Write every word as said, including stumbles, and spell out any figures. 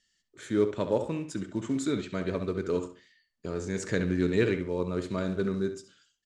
für ein paar Wochen ziemlich gut funktioniert. Ich meine, wir haben damit auch, ja, wir sind jetzt keine Millionäre geworden, aber ich meine, wenn du mit